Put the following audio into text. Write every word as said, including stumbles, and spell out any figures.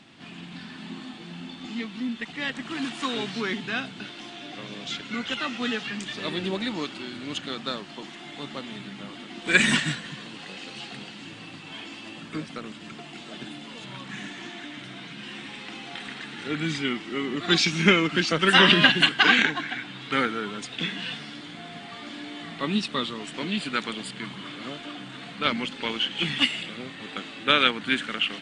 Я, блин, такая, такое лицо у обоих, да? Ну, у кота более проницательно. А вы не могли бы вот немножко, да, вот помедленнее, да, вот так. Осторожно. Подожди, он хочет, он хочет другого. Давай, давай, давай. Помните, пожалуйста. Помните, да, пожалуйста, спинку. Ага. Да, может повыше. Ага, вот так. Да, да, вот здесь хорошо.